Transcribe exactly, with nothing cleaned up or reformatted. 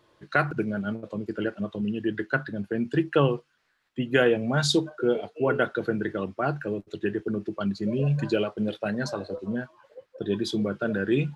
dekat dengan anatomi, kita lihat anatominya dia dekat dengan ventricle tiga yang masuk ke aqueduct ke ventricle empat. Kalau terjadi penutupan di sini, gejala penyertanya salah satunya terjadi sumbatan dari